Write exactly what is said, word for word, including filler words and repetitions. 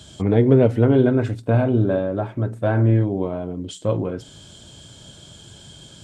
من أجمل الأفلام اللي أنا شفتها ل- لأحمد فهمي ومصطفى